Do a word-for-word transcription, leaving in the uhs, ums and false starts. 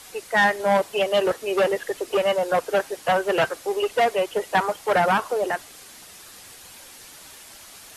no tiene los niveles que se tienen en otros estados de la República. De hecho, estamos por abajo de la